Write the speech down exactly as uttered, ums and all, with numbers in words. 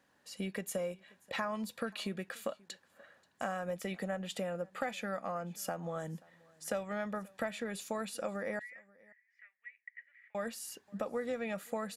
So you could say pounds per cubic foot. Um, and so you can understand the pressure on someone. So remember, pressure is force over area. Force, but we're giving a force